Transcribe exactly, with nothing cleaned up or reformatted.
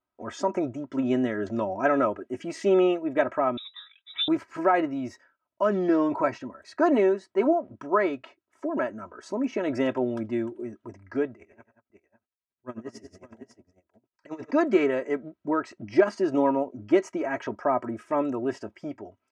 or something deeply in there is null. I don't know, but if you see me, we've got a problem. We've provided these unknown question marks. Good news, they won't break format numbers. So let me show you an example when we do with, with good data. Run this, run this example. And with good data, it works just as normal, gets the actual property from the list of people.